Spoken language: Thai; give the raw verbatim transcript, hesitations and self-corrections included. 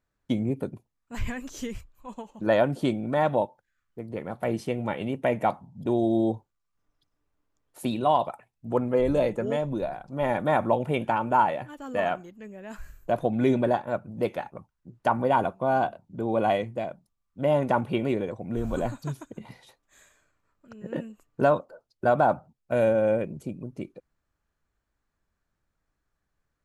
คิงที่สุดไลออนคิงโอ้โหไลออนคิงแม่บอกเด็กๆนะไปเชียงใหม่นี่ไปกับดูสี่รอบอะวนไปเรื่อยจนโอ้แม่เบื่อแม่แม่แบบร้องเพลงตามได้อะน่าจะแต่หลอนนิดนึงอะเนี่ยแต่ผมลืมไปแล้วแบบเด็กอะแบบจำไม่ได้หรอกว่าดูอะไรแต่แม่ยังจำเพลงได้อยู่เลยแต่ผมลืมหมดแล้ว อืมแล้วแล้วแบบเออทิงคุณติ